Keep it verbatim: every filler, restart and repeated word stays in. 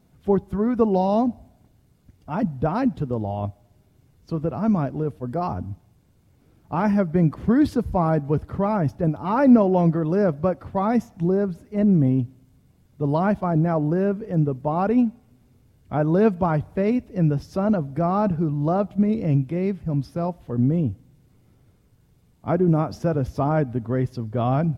For through the law, I died to the law, so that I might live for God. I have been crucified with Christ, and I no longer live, but Christ lives in me. The life I now live in the body, I live by faith in the Son of God who loved me and gave himself for me. I do not set aside the grace of God,